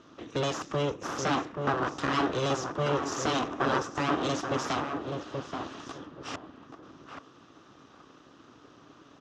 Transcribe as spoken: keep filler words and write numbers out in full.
l'Esprit Saint nous entraîne, l'Esprit Saint nous entraîne, l'Esprit Saint, l'Esprit Saint.